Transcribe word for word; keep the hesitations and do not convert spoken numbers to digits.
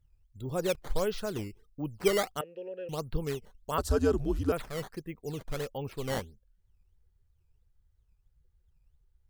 দুহাজার ছয় সালে উজ্জ্বলা আন্দোলনের মাধ্যমে পাঁচ হাজার মহিলা সাংস্কৃতিক অনুষ্ঠানে অংশ নেন।